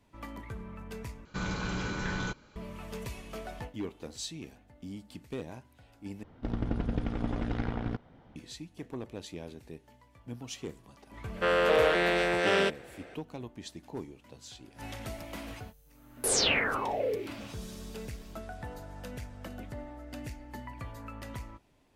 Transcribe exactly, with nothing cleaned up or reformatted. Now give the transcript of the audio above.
Η ορτανσία ή η κηπαία είναι και πολλαπλασιάζεται με μοσχεύματα. Είναι φυτό καλοπιστικό η ορτανσία.